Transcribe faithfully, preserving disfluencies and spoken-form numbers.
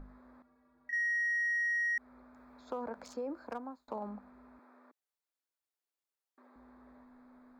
сорок семь хромосом